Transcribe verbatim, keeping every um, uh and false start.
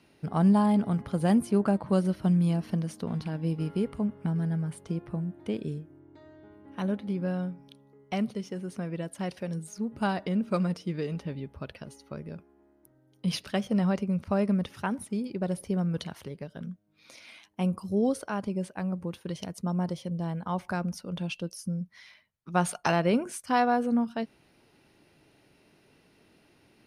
Online- und Präsenz-Yoga-Kurse von mir findest du unter w w w punkt mama namaste punkt d e. Hallo du Liebe, endlich ist es mal wieder Zeit für eine super informative Interview-Podcast-Folge. Ich spreche in der heutigen Folge mit Franzi über das Thema Mütterpflegerin. Ein großartiges Angebot für dich als Mama, dich in deinen Aufgaben zu unterstützen, was allerdings teilweise noch recht